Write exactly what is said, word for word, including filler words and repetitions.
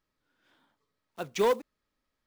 अब जो